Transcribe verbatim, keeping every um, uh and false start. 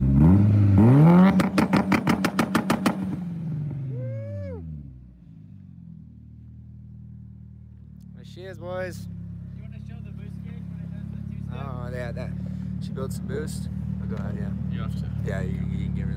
There she is, boys. You want to show the boost gauge when it has the two step? Oh, yeah, that. She built some boost. I'll go ahead, yeah. You have to. Yeah, you, you can get rid of